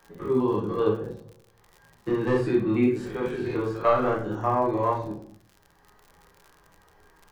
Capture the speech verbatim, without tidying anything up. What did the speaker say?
approval of others. Unless we believe the scriptures give us guidelines on how we ought to